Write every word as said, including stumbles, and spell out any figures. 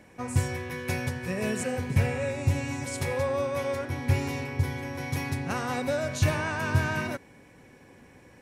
There's a place for me. I'm a child.